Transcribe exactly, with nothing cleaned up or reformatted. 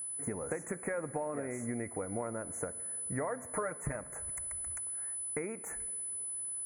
Ridiculous. They took care of the ball in yes. a unique way. More on that in a sec. Yards per attempt. Eight